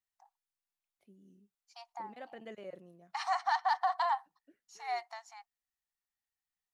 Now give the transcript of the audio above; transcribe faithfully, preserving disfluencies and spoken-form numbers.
Sí. sí Primero aprende a leer, niña. Cierto, cierto.